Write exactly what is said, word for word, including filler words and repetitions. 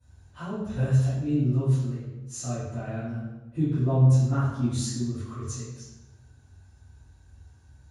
How perfectly lovely, sighed Diana, who belonged to Matthew's school of critics.